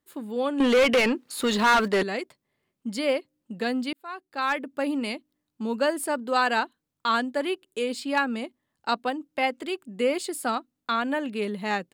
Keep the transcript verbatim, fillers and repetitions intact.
वोन लेडेन सुझाव देलथि जे गंजीफा कार्ड पहिने मुगलसभ द्वारा आन्तरिक एशियामे अपन पैतृक देशसँ आनल गेल होयत।